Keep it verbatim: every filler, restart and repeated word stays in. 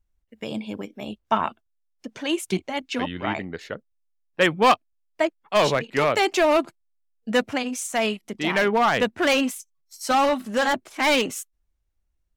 for being here with me, but the police did their job. Are you right. leaving the show? They what? They oh my god! Did their job. The police saved the day. Do you know why? The police solved the case.